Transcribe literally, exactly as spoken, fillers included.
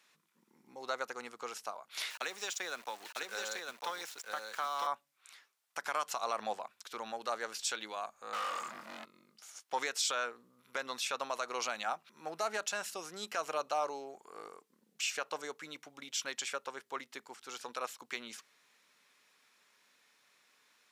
Mołdawia tego nie wykorzystała. Ale ja widzę jeszcze jeden powód. Ale ja widzę jeszcze jeden powód. To jest taka, taka raca alarmowa, którą Mołdawia wystrzeliła w powietrze, będąc świadoma zagrożenia. Mołdawia często znika z radaru światowej opinii publicznej czy światowych polityków, którzy są teraz skupieni